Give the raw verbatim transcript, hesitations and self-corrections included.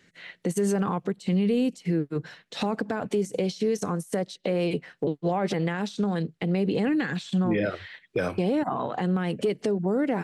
This is an opportunity to talk about these issues on such a large and national and, and maybe international yeah, yeah. scale, and like get the word out